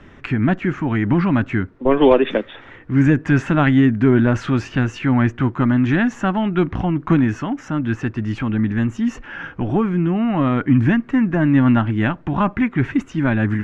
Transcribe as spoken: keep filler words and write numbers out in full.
Mathieu Fauré. Bonjour Mathieu. Bonjour Adéchat. Vous êtes salarié de l'association Estocom N G S. Avant de prendre connaissance hein, de cette édition deux mille vingt-six, revenons euh, une vingtaine d'années en arrière pour rappeler que le festival a vu